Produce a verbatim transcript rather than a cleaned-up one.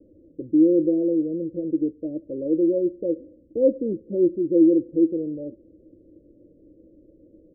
The beer belly, women tend to get fat below the waist. So both these cases they would have taken in more